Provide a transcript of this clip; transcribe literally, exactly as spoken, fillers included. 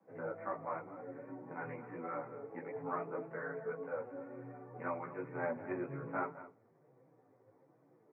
The truck line timing to uh, give me some runs upstairs, but uh, you know, we're just gonna have to do this for time.